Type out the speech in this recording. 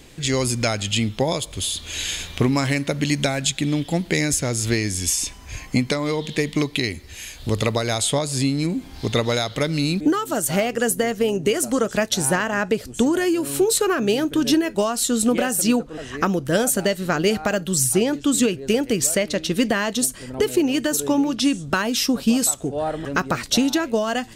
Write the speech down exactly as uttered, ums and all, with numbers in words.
Odiosidade de impostos por uma rentabilidade que não compensa às vezes. Então eu optei pelo quê? Vou trabalhar sozinho, vou trabalhar para mim. Novas regras devem desburocratizar a abertura e o funcionamento de negócios no Brasil. A mudança deve valer para duzentas e oitenta e sete atividades definidas como de baixo risco. A partir de agora,